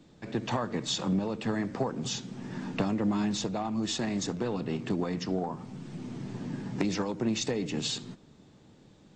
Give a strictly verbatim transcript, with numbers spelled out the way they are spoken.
targets of military importance to undermine Saddam Hussein's ability to wage war. These are opening stages